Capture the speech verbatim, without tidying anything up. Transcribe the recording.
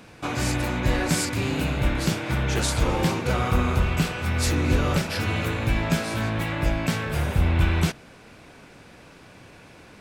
Just hold on to your dreams.